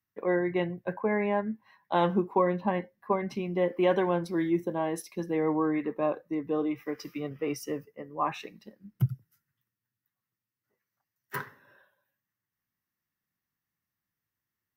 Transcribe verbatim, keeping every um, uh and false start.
Oregon Aquarium, um, who quarantined quarantined it. The other ones were euthanized because they were worried about the ability for it to be invasive in Washington.